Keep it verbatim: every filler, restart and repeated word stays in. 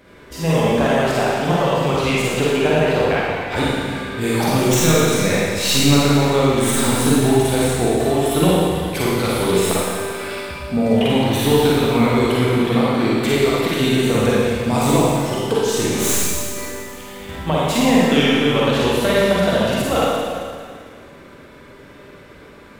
いちねんを迎えました。今の気持ち、率直にいかがでしょうか。はい、えー、このいちねんはですね、新型コロナウイルス感染防止対策を講じての教育活動でした。もうともかく指導生徒の学びを止めることなく計画的にできたので、まずはほっとしています。まあ、いちねんというふうに私お伝えしましたが、実は